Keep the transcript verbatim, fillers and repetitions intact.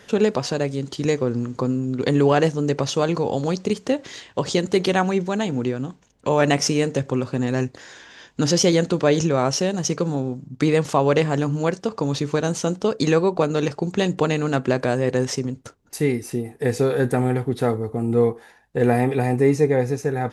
Suele pasar aquí en Chile con, con- en lugares donde pasó algo o muy triste o gente que era muy buena y murió, ¿no? O en accidentes por lo general. No sé si allá en tu país lo hacen, así como piden favores a los muertos como si fueran santos y luego cuando les cumplen ponen una placa de agradecimiento. Sí, sí, eso eh, también lo he escuchado, pues cuando eh, la, gen- la gente dice que a veces se les